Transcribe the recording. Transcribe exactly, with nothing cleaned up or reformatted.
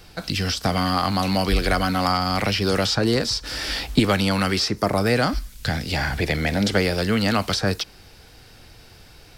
I jo estava amb el mòbil gravant a la regidora Sallés i venia una bici per darrere, que ja evidentment ens veia de lluny, eh, en el passeig.